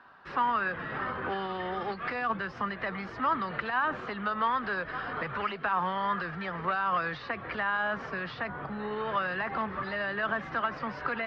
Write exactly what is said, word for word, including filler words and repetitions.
Euh, au, au cœur de son établissement. Donc là, c'est le moment de, pour les parents de venir voir chaque classe, chaque cours, la, la, la restauration scolaire.